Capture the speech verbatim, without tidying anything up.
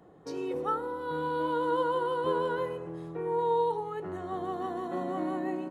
Divine, oh night,